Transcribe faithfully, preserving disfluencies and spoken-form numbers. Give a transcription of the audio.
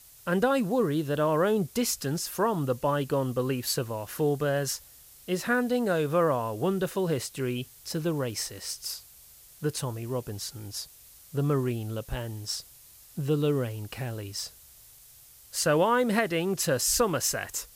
And I worry that our own distance from the bygone beliefs of our forebears is handing over our wonderful history to the racists. The Tommy Robinsons, the Marine Le Pens, the Lorraine Kellys. So I'm heading to Somerset